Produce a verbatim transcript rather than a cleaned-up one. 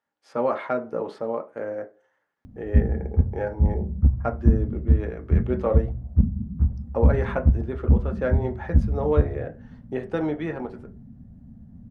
سواء حد أو سواء آآ يعني حد ب ب ب بيطري أو أي حد ليه في القطط يعني بحيث إن هو ي يهتم بيها ما تت